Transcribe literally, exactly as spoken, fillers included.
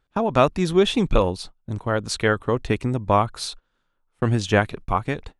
"How about these wishing pills?" inquired the Scarecrow, taking the box from his jacket pocket.